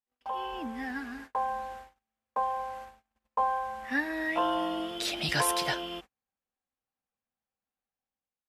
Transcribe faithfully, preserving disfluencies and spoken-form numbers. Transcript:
君が好きだ。